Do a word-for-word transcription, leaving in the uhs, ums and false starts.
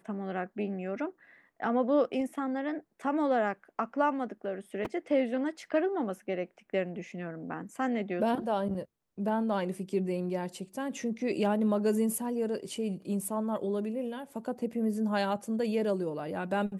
tam olarak bilmiyorum. Ama bu insanların tam olarak aklanmadıkları sürece televizyona çıkarılmaması gerektiklerini düşünüyorum ben. Sen ne Ben diyorsun? de aynı ben de aynı fikirdeyim gerçekten. Çünkü yani magazinsel yara şey insanlar olabilirler fakat hepimizin hayatında yer alıyorlar. Ya ben